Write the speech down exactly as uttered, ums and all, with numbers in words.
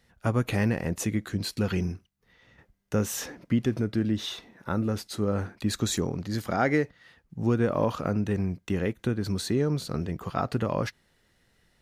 aber keine einzige Künstlerin. Das bietet natürlich Anlass zur Diskussion. Diese Frage wurde auch an den Direktor des Museums, an den Kurator der Ausstellung